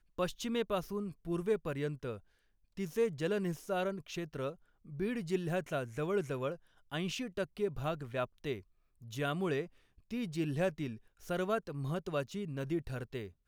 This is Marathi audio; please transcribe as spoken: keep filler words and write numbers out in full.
पश्चिमेपासून पूर्वेपर्यंत तिचे जलनिःस्सारण क्षेत्र बीड जिल्ह्याचा जवळजवळ ऐंशी टक्के भाग व्यापते, ज्यामुळे ती जिल्ह्यातील सर्वात महत्त्वाची नदी ठरते.